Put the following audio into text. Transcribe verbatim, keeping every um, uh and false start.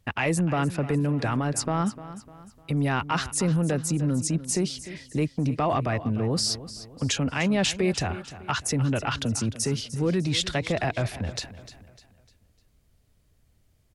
Eisenbahnverbindung damals war. Im Jahr achtzehnhundertsiebenundsiebzig legten die Bauarbeiten los und schon ein Jahr später, achtzehnhundertachtundsiebzig, wurde die Strecke eröffnet.